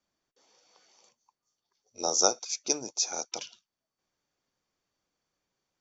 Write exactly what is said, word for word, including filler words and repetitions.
назад в кинотеатр